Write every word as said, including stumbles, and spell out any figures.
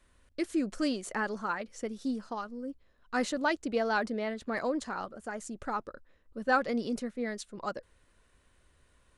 "If you please, Adelheid," said he haughtily, "I should like to be allowed to manage my own child as I see proper, without any interference from others."